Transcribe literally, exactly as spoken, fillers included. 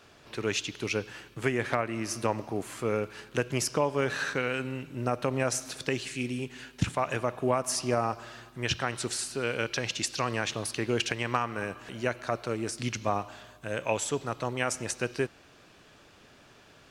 turyści, którzy wyjechali z domków letniskowych, natomiast w tej chwili trwa ewakuacja mieszkańców z części Stronia Śląskiego. Jeszcze nie mamy, jaka to jest liczba osób, natomiast niestety